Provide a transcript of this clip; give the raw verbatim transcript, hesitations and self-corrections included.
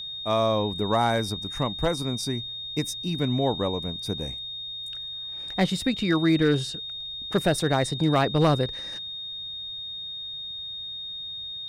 of the rise of the Trump presidency, it's even more relevant today. As you speak to your readers, Professor Dyson, you write, "Beloved,